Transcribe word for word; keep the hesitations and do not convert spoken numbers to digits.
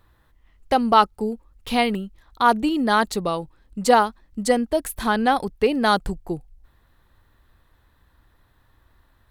ਤੰਬਾਕੂ, ਖੈਣੀ ਆਦਿ ਨਾ ਚਬਾਓ ਜਾਂ ਜਨਤਕ ਸਥਾਨਾਂ ਉੱਤੇ ਨਾ ਥੁੱਕੋ।